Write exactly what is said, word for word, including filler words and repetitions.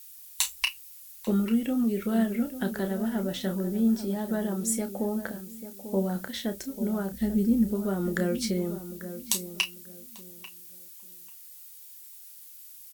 Omurwire omwirwariro akaraba abashaho bingi yaba aramusya konka owakashatu n'owakabiri nibo bamugarukiremu.